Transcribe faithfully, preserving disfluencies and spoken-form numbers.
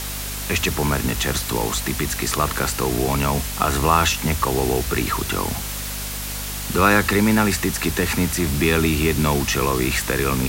Ešte pomerne čerstvou, s typicky sladkastou vôňou a zvláštne kovovou príchuťou. Dvaja kriminalistickí technici v bielých jednoúčelových sterilných